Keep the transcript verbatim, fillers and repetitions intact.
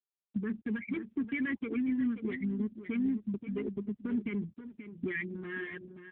بس بحس كده كأني يعني كأني بت- بتستمتع، يعني ما